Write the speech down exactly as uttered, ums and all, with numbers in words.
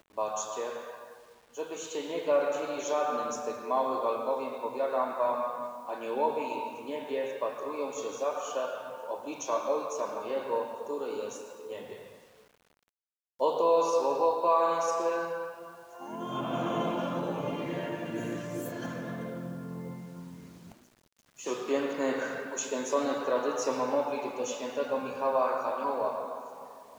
Baczcie, żebyście nie gardzili żadnym z tych małych, albowiem powiadam wam, aniołowie ich w niebie wpatrują się zawsze w oblicza Ojca mojego, który jest w niebie. Oto słowo Pańskie. Wśród pięknych, uświęconych tradycją modlitw do świętego Michała Archanioła